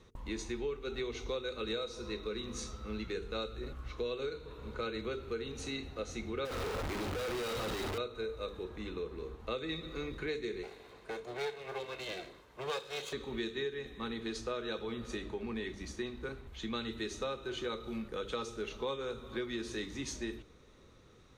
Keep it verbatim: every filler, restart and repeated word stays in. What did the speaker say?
Este vorba de o școală aliasă de părinți în libertate, școală în care văd părinții asigurată educarea adecvată a copiilor lor. Avem încredere că Guvernul României nu va trece cu vedere manifestarea voinței comune existentă și manifestată și acum că această școală trebuie să existe